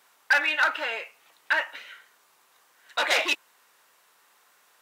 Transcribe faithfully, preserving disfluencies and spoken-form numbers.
I mean, okay. I, okay, he